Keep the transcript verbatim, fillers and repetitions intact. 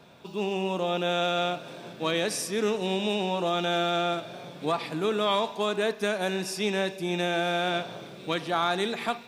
صدورنا ويسر أمورنا واحلل عقدة ألسنتنا واجعل الحق